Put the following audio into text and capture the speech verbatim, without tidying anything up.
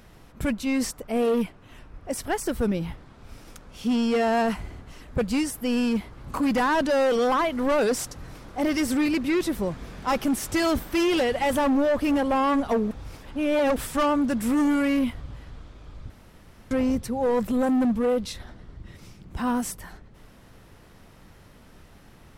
produced a espresso for me. He uh, produced the Cuidado light roast, and it is really beautiful. I can still feel it as I'm walking along a, yeah, from the Drury towards London Bridge, past